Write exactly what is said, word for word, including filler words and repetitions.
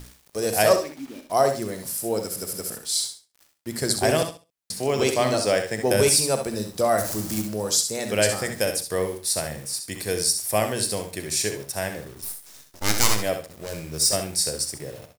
But it felt I, like you were arguing for the for the, for the verse. Because I don't for the farmers. Up, I think well, that's, waking up in the dark would be more standard. But I time. think that's bro science because farmers don't give a shit what time it is. Waking up when the sun says to get up.